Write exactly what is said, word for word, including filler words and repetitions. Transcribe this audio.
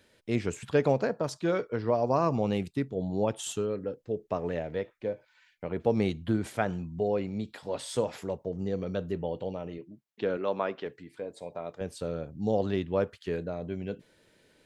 Et je suis très content parce que je vais avoir mon invité pour moi tout seul pour parler avec. Je n'aurai pas mes deux fanboys Microsoft là, pour venir me mettre des bâtons dans les roues. Que là, Mike et Fred sont en train de se mordre les doigts puis que dans deux minutes,